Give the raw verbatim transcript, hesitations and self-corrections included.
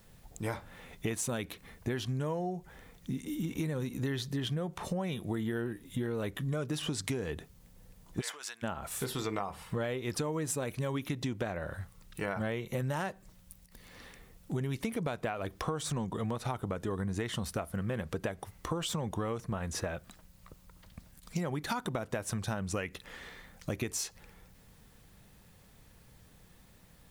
Yeah. It's like there's no, you know, there's there's no point where you're you're like, no, this was good. This yeah. was enough. This was enough. Right? It's always like, no, we could do better. Yeah. Right? And that, when we think about that, like personal, and we'll talk about the organizational stuff in a minute, but that personal growth mindset, you know, we talk about that sometimes like, like it's,